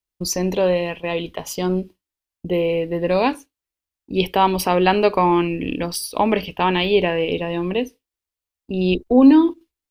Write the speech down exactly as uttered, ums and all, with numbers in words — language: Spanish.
un centro de rehabilitación de, de drogas, y estábamos hablando con los hombres que estaban ahí, era de, era de hombres, y uno